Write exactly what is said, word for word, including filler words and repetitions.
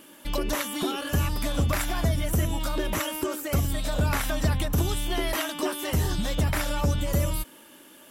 rap करूं बचकाने जैसे भूखा मैं बरसों से कर रहा जाके पूछने लड़कों से मैं क्या कर रहा हूँ तेरे